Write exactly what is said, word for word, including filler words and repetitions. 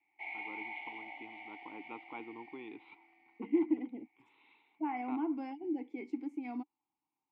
Agora a gente falou em termos da qual, das quais eu não conheço. Ah, é uma banda que, tipo assim, é uma